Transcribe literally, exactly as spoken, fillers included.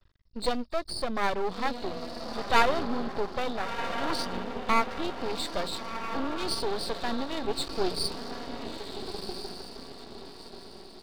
ਜਨਤਕ ਸਮਾਰੋਹਾਂ ਤੋਂ ਰਿਟਾਇਰ ਹੋਣ ਤੋਂ ਪਹਿਲਾਂ ਉਸ ਦੀ ਆਖਰੀ ਪੇਸ਼ਕਸ਼ ਉੱਨੀ ਸੌ ਸਤਾਨਵੇਂ ਵਿੱਚ ਹੋਈ ਸੀ।